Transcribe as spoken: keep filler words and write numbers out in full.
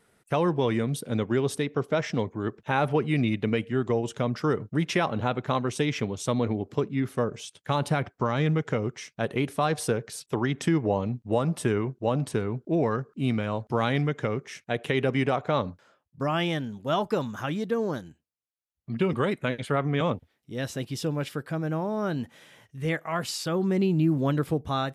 Keller Williams and the Real Estate Professional Group have what you need to make your goals come true. Reach out and have a conversation with someone who will put you first. Contact Brian McCoach at eight five six, three two one, one two one two or email brian mccoach at k w dot com. Brian, welcome. How you doing? I'm doing great. Thanks for having me on. Yes, thank you so much for coming on. There are so many new wonderful podcasts